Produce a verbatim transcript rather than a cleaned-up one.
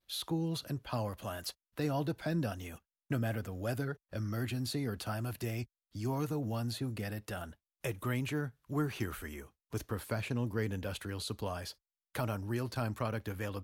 schools, and power plants, they all depend on you. No matter the weather, emergency, or time of day, you're the ones who get it done. At Grainger, we're here for you with professional-grade industrial supplies. Count on real-time product availability